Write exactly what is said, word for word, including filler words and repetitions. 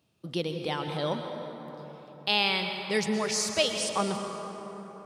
getting downhill, and there's more space on the